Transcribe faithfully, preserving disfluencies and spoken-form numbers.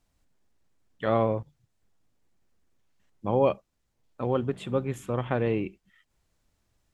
اه. ما هو هو البيتش باجي الصراحة رايق.